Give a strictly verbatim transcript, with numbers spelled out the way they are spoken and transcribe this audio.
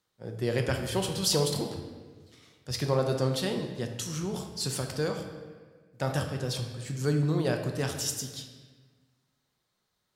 euh, des répercussions, surtout si on se trompe. Parce que dans la data on-chain, il y a toujours ce facteur d'interprétation. Que tu le veuilles ou non, il y a un côté artistique.